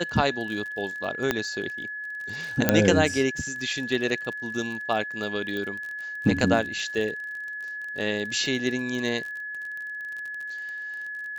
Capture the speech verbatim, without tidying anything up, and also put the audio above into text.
kayboluyor tozlar. Öyle söyleyeyim. Hani ne kadar Evet. gereksiz düşüncelere kapıldığımın farkına varıyorum. Hı Ne hı. kadar işte e, bir şeylerin yine